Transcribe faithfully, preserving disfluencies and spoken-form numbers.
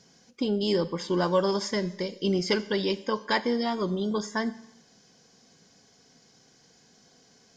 Distinguido por su labor docente, inició el proyecto Cátedra Domingo Sánchez